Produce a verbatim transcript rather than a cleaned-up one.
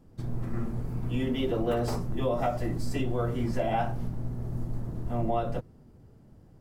You need a list. You'll have to see where he's at and what the